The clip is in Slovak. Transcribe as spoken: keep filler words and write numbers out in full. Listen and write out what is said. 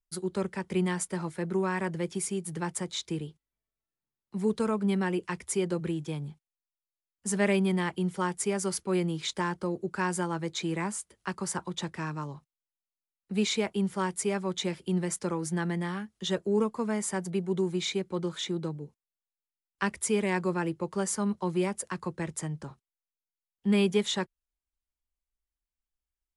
z útorka trinásteho februára dvetisícdvadsaťštyri. V útorok nemali akcie dobrý deň. Zverejnená inflácia zo Spojených štátov ukázala väčší rast, ako sa očakávalo. Vyššia inflácia v očiach investorov znamená, že úrokové sadzby budú vyššie po dlhšiu dobu. Akcie reagovali poklesom o viac ako percento. Nejde však